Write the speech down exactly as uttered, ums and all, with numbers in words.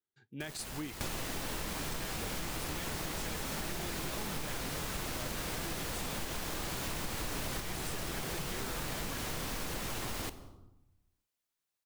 next week.